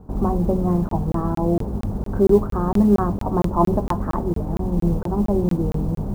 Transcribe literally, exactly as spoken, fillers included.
มันเป็นงานของเราคือลูกค้ามันมามันพร้อมจะปะทะอยู่แล้วก็ต้องใจเย็น